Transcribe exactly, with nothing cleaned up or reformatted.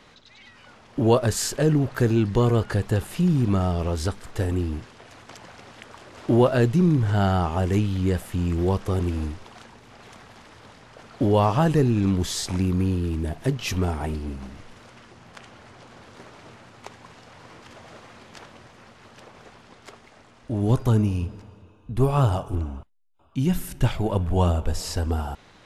وأسألك البركة فيما رزقتني، وأدمها علي في وطني وعلى المسلمين أجمعين. وطني دعاء يفتح أبواب السماء.